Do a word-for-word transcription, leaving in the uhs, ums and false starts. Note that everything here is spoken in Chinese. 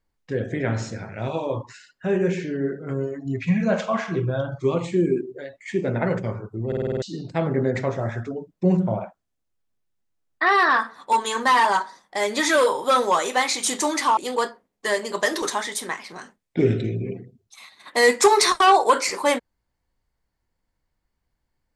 对，非常稀罕。然后还有就是，嗯，你平时在超市里面主要去呃去的哪种超市？比如说西他们这边超市啊是中中超啊。啊，我明白了，呃，你就是问我一般是去中超，英国的那个本土超市去买是吗？对对对。呃，中超我只会